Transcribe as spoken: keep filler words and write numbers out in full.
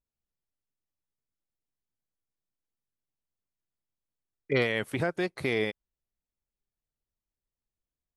Eh, fíjate que